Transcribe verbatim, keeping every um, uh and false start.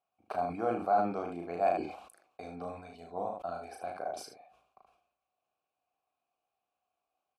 cambió el bando liberal, en donde llegó a destacarse.